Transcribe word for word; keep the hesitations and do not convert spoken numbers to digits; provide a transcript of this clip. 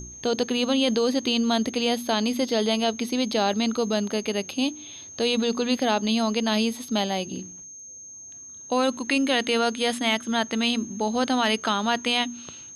तो तकरीबन ये दो से तीन मंथ के लिए आसानी से चल जाएंगे। आप किसी भी जार में इनको बंद करके रखें तो ये बिल्कुल भी ख़राब नहीं होंगे, ना ही इससे स्मेल आएगी। और कुकिंग करते वक्त या स्नैक्स बनाते में बहुत हमारे काम आते हैं।